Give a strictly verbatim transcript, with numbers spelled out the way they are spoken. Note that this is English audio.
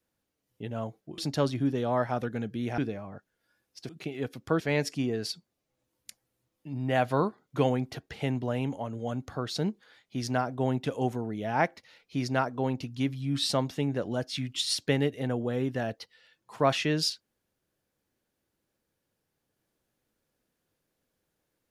You know, a person tells you who they are, how they're going to be, who they are. If a person Stefanski is never going to pin blame on one person, he's not going to overreact. He's not going to give you something that lets you spin it in a way that crushes